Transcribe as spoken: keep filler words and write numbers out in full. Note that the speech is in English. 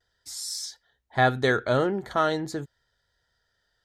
have their own kinds of